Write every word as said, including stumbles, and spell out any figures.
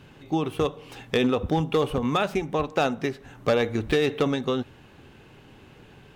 curso en los puntos más importantes para que ustedes tomen conciencia.